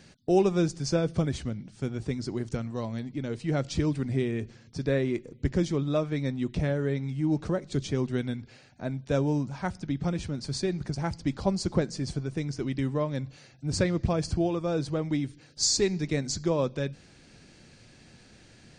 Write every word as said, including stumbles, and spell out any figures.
All of us deserve punishment for the things that we've done wrong. And, you know, if you have children here today, because you're loving and you're caring, you will correct your children, and, and there will have to be punishments for sin, because there have to be consequences for the things that we do wrong. And, and the same applies to all of us when we've sinned against God. Then